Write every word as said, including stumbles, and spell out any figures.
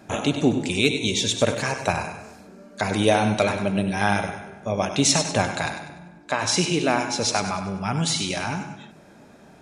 Di bukit, Yesus berkata, "Kalian telah mendengar bahwa disabdakan, kasihilah sesamamu manusia